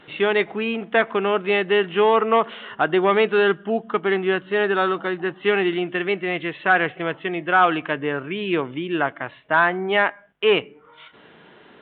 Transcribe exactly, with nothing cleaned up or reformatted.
Commissione quinta con ordine del giorno, adeguamento del P U C per l'individuazione della localizzazione degli interventi necessari alla sistemazione idraulica del Rio Villa Castagna e